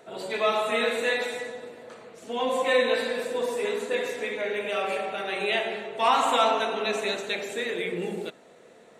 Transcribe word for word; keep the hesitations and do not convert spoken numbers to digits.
उसके बाद sales tax, small scale industries को सेल्स टैक्स पे करने की आवश्यकता नहीं है, पांच साल तक उन्हें सेल्स टैक्स से रिमूव कर